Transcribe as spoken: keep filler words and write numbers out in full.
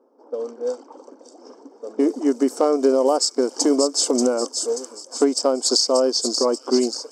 You, you'd be found in Alaska two months from now, three times the size and bright green.